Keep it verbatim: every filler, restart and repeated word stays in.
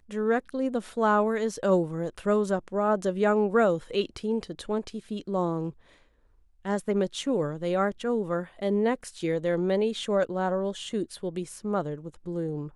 Directly the flower is over, it throws up rods of young growth eighteen to twenty feet long. As they mature, they arch over, and next year their many short lateral shoots will be smothered with bloom.